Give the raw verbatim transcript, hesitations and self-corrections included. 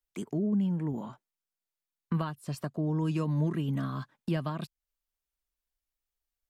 asetti uunin luo. Vatsasta kuului jo murinaa ja vars